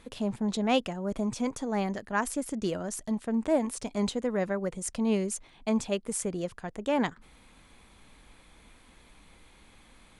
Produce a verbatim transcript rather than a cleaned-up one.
came from Jamaica with intent to land at Gracias a Dios and from thence to enter the river with his canoes and take the city of Cartagena.